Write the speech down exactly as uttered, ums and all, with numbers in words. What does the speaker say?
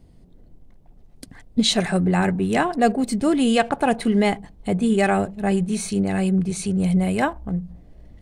نشرحه بالعربيه. لا غوت دو اللي هي قطره الماء، هذه هي راهي ديسيني، راهي مديسينيه هنايا.